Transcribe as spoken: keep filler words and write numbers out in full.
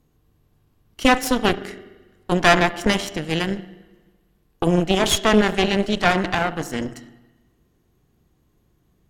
Kehr zurück, um deiner Knechte willen, um der Stämme willen, die dein Erbe sind.